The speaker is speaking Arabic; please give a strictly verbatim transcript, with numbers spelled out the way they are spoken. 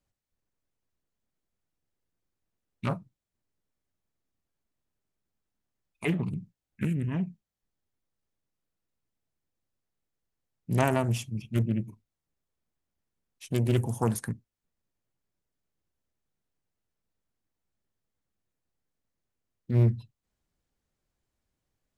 لا. ايوه. أمم. لا لا، مش مش ندي ليكم. مش ندي ليكم خالص كده. أمم.